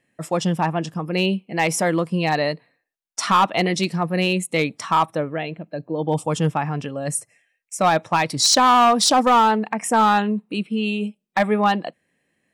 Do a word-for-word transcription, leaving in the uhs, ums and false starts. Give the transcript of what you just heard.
a Fortune five hundred company, and I started looking at it. Top energy companies, they top the rank of the global Fortune five hundred list. So I applied to Shell, Chevron, Exxon, B P, everyone.